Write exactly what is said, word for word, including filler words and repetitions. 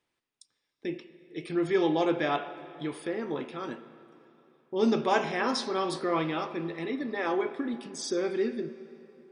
I think it can reveal a lot about your family, can't it? Well, in the Budd house when I was growing up, and, and even now, we're pretty conservative and